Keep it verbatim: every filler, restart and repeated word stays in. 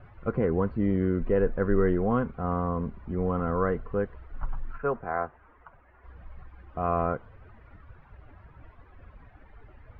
Okay, once you get it everywhere you want, um, you want to right click, fill path, uh,